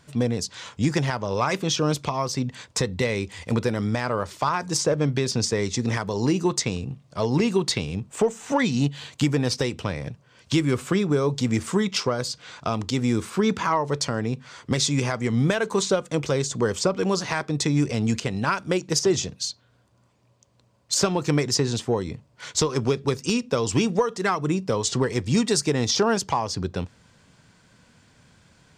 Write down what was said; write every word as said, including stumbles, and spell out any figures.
minutes. You can have a life insurance policy today, and within a matter of five to seven business days, you can have a legal team, a legal team for free, give you an estate plan, give you a free will, give you free trust, um, give you a free power of attorney. Make sure you have your medical stuff in place to where if something was to happen to you and you cannot make decisions, someone can make decisions for you. So if, with, with Ethos, we worked it out with Ethos to where if you just get an insurance policy with them,